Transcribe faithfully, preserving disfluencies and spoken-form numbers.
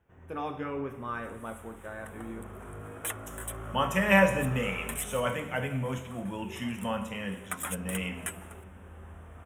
Then I'll go with my with my fourth guy after you. Montana has the name, so I think I think most people will choose Montana because of the name.